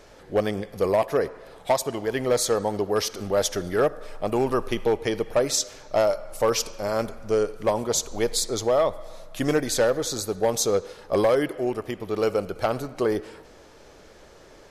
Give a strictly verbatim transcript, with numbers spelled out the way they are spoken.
winning the lottery. Hospital waiting lists are among the worst in Western Europe, and older people pay the price uh, first and the longest waits as well. Community services that once uh, allowed older people to live independently